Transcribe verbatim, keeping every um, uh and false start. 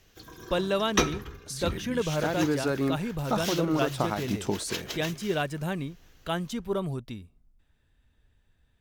पल्लवांनी दक्षिण भारताच्या काही भागांवर राज्य केले. त्यांची राजधानी कांचीपुरम होती.